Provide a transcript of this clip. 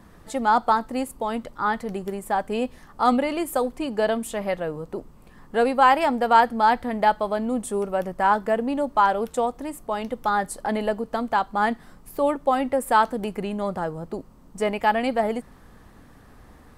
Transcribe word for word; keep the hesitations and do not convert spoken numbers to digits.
જેમાં પાંત્રીસ પોઈન્ટ આઠ ડિગ્રી સાથે અમરેલી સૌથી ગરમ શહેર રહ્યું હતું। રવિવારે અમદાવાદમાં ઠંડા પવનનું જોર વધતા ગરમીનો પારો ચોત્રીસ પોઈન્ટ પાંચ અને લઘુત્તમ તાપમાન સોળ પોઈન્ટ સાત ડિગ્રી નોંધાયું હતું, જેને કારણે વહેલી